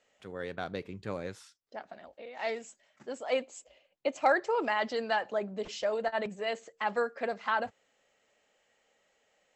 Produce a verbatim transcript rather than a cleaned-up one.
to worry about making toys. Definitely. I was just, it's it's hard to imagine that like the show that exists ever could have had a